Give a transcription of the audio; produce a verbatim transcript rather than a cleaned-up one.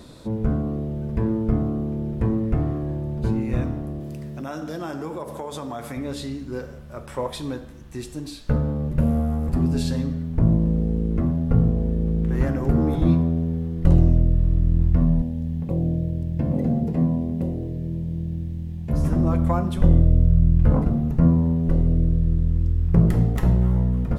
Yeah. And I, then I look, of course, on my finger, see the approximate distance. Do the same. Play an open E. Still not quite tuned.